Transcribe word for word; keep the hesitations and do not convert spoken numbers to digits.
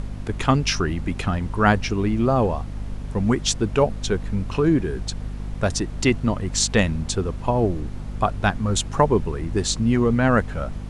The country became gradually lower, from which the doctor concluded that it did not extend to the pole, but that most probably this new America